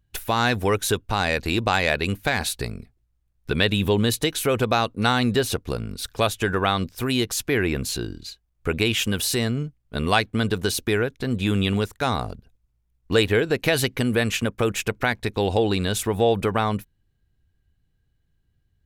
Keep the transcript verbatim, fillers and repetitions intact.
five works of piety by adding fasting. The medieval mystics wrote about nine disciplines clustered around three experiences: purgation of sin, enlightenment of the spirit, and union with God. Later, the Keswick Convention approach to practical holiness revolved around